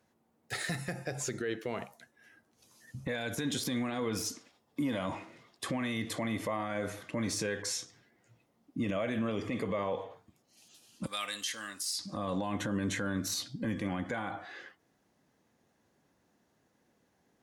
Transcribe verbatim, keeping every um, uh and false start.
That's a great point. Yeah, it's interesting. When I was, you know, twenty, twenty-five, twenty-six, you know, I didn't really think about about insurance, uh, long-term insurance, anything like that.